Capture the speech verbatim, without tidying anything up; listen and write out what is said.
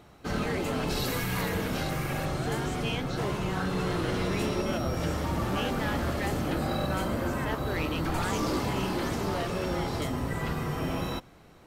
Substantial young military growth may not present from the separating line between the two evolutions.